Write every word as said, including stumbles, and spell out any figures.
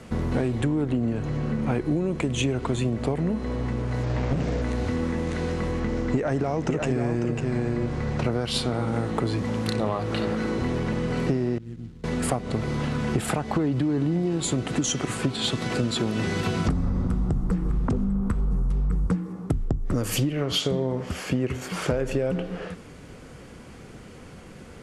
Hai due linee, hai uno che gira così intorno e hai l'altro che, che attraversa così. La macchina. E fatto. E fra quei due linee sono tutte superfici sotto tensione. Na vier of zo, vier, vijf jaar